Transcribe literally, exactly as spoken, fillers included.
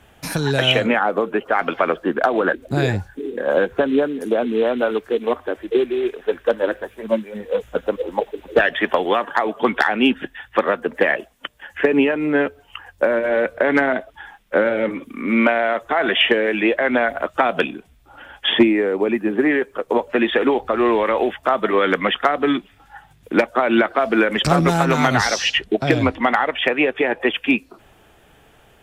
الشنيعة ضد الشعب الفلسطيني أولا. أيه. آه ثانيا لأني أنا لو كان وقتها في بالي في الكاميرا تقريبا قدمت الموقف بتاعي بصفة واضحة وكنت عنيف في الرد بتاعي. ثانيا آه أنا آه ما قالش اللي أنا قابل سي وليد الزريري وقت اللي سألوه قالوا له رؤوف قابل ولا مش قابل، لا قال لا قابل مش قابل، قالوا ما نعرفش. وكلمة ما نعرفش هذه فيها التشكيك.